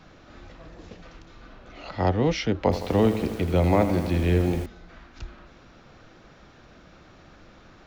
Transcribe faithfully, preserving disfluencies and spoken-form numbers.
Хорошие постройки и дома для деревни.